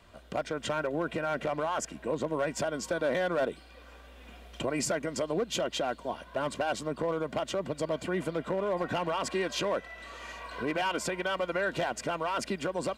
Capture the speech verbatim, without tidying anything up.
Petra trying to work in on Komorowski. Goes over right side instead of Hanready. twenty seconds on the Woodchuck shot clock. Bounce pass in the corner to Petra. Puts up a three from the corner over Komorowski. It's short. Rebound is taken down by the Bearcats. Komorowski dribbles up